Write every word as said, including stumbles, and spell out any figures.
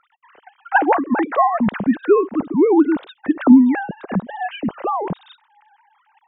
Oh my God, we filled with roses and she close.